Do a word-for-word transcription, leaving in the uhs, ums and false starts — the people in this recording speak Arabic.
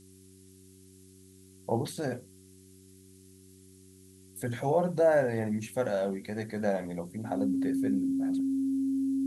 وبص، في الحوار ده يعني مش فارقة قوي، كده كده يعني لو في محلات بتقفل